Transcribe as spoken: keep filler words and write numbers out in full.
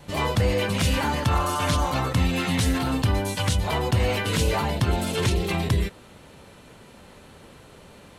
Oh baby, I love you. Oh baby, I need you.